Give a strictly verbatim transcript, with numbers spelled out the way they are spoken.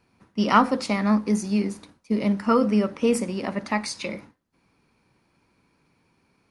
The alpha channel is used to encode the opacity of a texture.